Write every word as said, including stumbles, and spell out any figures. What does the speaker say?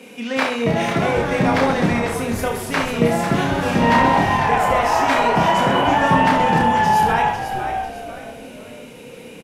Everything I wanted, man, it seems so serious. That's that shit. So we gon' do it just like, just like.